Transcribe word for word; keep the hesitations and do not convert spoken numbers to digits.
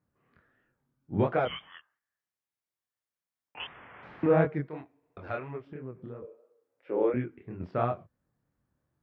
ఒక कि तुम धर्म से मतलब चोरी हिंसा